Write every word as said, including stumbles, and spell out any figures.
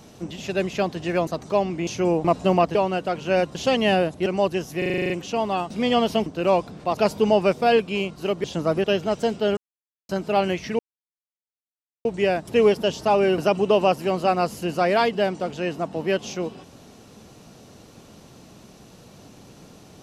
siedemdziesiąty dziewiąty kombi, ma pneumatyczne, także cieszenie, moc jest zwiększona. Zmienione są ten rok, customowe felgi, zrobione zawieszenie, to jest na centrum, centralnej śrubie. Z tyłu jest też cała zabudowa związana z iRide'em, także jest na powietrzu.